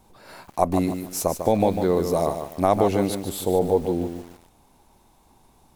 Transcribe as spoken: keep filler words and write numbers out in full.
aby sa pomodlil za náboženskú slobodu